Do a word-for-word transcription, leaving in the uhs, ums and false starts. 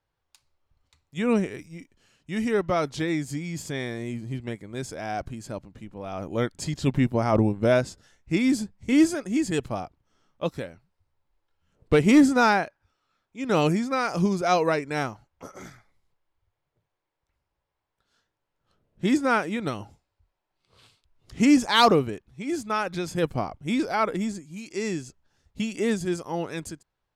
You don't hear, you you hear about Jay-Z saying he, he's making this app, he's helping people out, learn, teaching people how to invest. He's he's he's hip hop, okay, but he's not. You know, he's not who's out right now. He's not. You know, he's out of it. He's not just hip hop. He's out. Of, he's he is he is his own entity.